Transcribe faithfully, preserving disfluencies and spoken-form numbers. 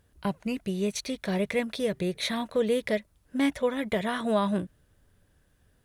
अपने पीएचडी कार्यक्रम की अपेक्षाओं को लेकर मैं थोड़ा डरा हुआ हूँ।